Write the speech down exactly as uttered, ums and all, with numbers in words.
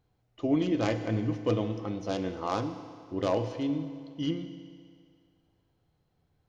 Toni reibt einen Luftballon an seinen Haaren, woraufhin ihm